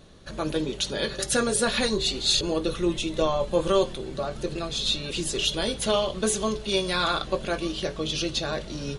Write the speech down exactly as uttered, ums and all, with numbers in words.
pandemicznych. Chcemy zachęcić młodych ludzi do powrotu do aktywności fizycznej, co bez wątpienia poprawi ich jakość życia i